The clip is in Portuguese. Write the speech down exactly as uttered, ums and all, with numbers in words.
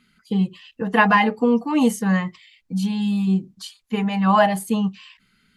porque eu trabalho com, com isso, né? De, de ver melhor, assim,